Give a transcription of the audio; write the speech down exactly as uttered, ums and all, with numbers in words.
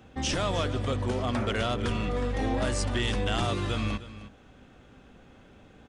چاوە دبەک و ئەم برابن و ئەس بێ نابم